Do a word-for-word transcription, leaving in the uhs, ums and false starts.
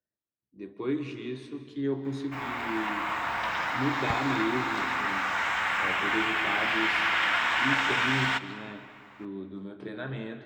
Depois disso que eu consegui mudar mesmo, assim, eh, ter resultados intensos, né, do do meu treinamento.